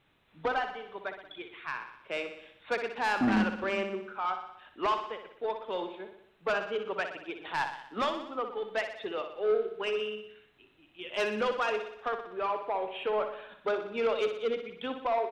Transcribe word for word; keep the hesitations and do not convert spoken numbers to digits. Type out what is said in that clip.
but I didn't go back to get high, okay? Second time, buying a brand new car, lost at the foreclosure, but I didn't go back to getting high. As long as we don't go back to the old ways, and nobody's perfect, we all fall short, but, you know, if, and if you do fall